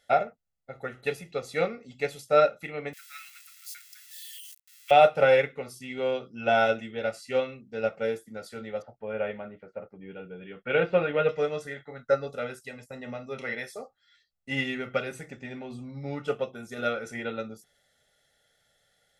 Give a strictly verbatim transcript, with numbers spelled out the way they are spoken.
a cualquier situación y que eso está firmemente va a traer consigo la liberación de la predestinación y vas a poder ahí manifestar tu libre albedrío. Pero esto igual lo podemos seguir comentando otra vez, que ya me están llamando de regreso y me parece que tenemos mucho potencial a seguir hablando.